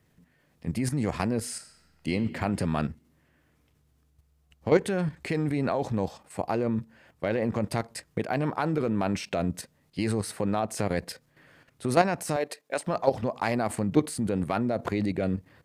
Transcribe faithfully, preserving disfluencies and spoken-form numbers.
Denn diesen Johannes, den kannte man. Heute kennen wir ihn auch noch, vor allem, weil er in Kontakt mit einem anderen Mann stand, Jesus von Nazareth. Zu seiner Zeit erstmal auch nur einer von Dutzenden Wanderpredigern,